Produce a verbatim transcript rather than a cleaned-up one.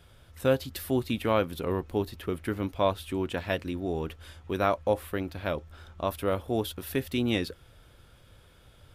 thirty to forty drivers are reported to have driven past Georgia Headley Ward without offering to help after a horse of fifteen years